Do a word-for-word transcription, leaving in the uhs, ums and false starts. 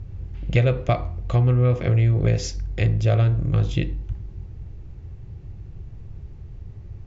Gallop Park, Commonwealth Avenue West and Jalan Masjid.